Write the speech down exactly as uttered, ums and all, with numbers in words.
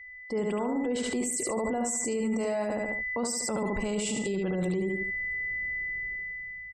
Der Don durchfließt die Oblast, die in der osteuropäischen Ebene liegt.